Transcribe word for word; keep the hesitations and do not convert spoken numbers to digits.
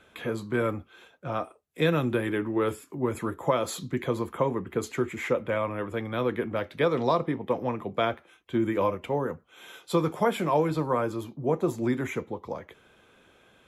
has been uh, inundated with, with requests because of COVID, because churches shut down and everything, and now they're getting back together. And a lot of people don't want to go back to the auditorium. So the question always arises, what does leadership look like?